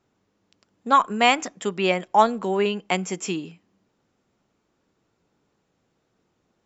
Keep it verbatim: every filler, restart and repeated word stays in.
not meant to be an ongoing entity